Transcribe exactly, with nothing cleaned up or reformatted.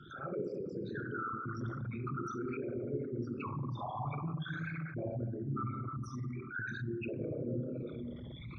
Jahre